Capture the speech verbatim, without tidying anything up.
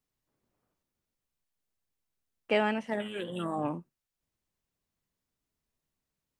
¿Qué van a hacer? No.